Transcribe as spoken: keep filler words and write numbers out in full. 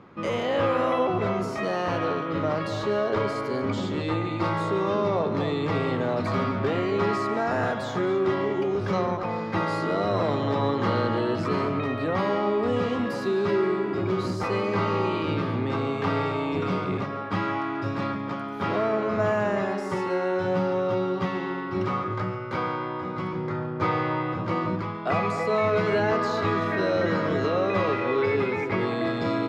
arrow inside of my chest, and she taught me how to base my truth on someone that isn't going to save me from myself. I'm sorry that you fell in love with